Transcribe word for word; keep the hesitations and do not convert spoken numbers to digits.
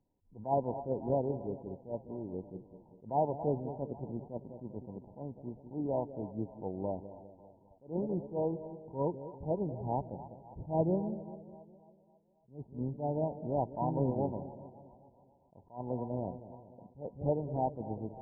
The Bible says, yeah, it is wicked. It's absolutely wicked. The Bible says in Second Timothy chapter two, verse twenty-two, flee also youthful lust. But then he says, quote, petting happens. Petting? You know what he means by that? Yeah, fondling a woman. Or fondling a man. Petting happens is